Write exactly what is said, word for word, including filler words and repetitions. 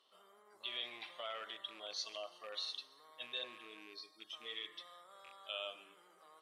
giving priority to my salah first and then doing music, which made it um,